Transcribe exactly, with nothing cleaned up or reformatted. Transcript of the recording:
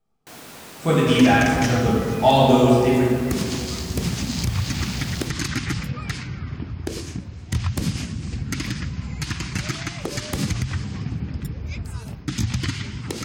for the D-backs in terms of all those different